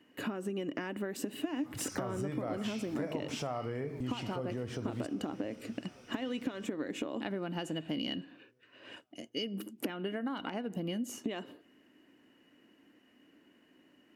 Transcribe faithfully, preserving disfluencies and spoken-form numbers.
causing an adverse effect on the Portland housing market. Hot topic, hot button topic. Highly controversial. Everyone has an opinion. It, founded or not, I have opinions. Yeah.